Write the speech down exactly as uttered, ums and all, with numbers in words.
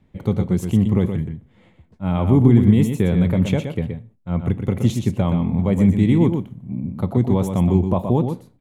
Кто такой «Скинь профиль»? Вы были вместе на Камчатке, практически там в один период. Какой-то у вас там был поход.